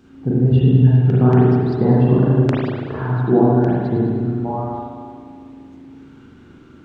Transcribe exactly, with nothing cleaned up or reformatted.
The mission has provided substantial evidence of past water activity on Mars.